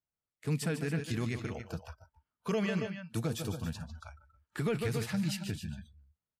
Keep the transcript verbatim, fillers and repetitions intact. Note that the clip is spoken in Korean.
경찰들은 기록에 글을 없었다. 그러면 누가 주도권을 잡을까요? 그걸 계속 상기시켜주는